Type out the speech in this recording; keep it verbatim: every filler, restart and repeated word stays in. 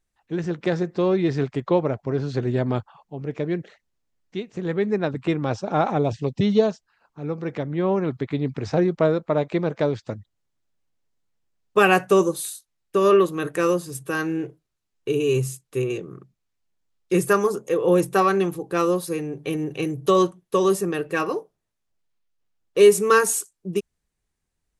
Él es el que hace todo y es el que cobra, por eso se le llama hombre camión. Ti- Se le venden a quién más, a, a las flotillas, al hombre camión, al pequeño empresario, ¿para, para qué mercado están? Para todos, todos los mercados están, este, estamos eh, o estaban enfocados en, en, en todo, todo ese mercado. Es más